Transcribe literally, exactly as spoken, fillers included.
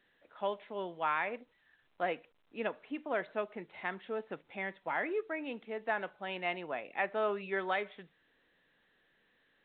cultural wide, like, you know, people are so contemptuous of parents. Why are you bringing kids on a plane anyway? As though your life should